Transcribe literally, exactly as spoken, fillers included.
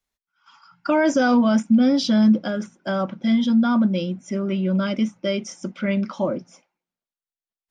Garza was mentioned as a potential nominee to the United States Supreme Court.